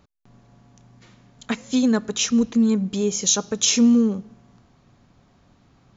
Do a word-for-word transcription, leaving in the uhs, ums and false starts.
афина почему ты меня бесишь а почему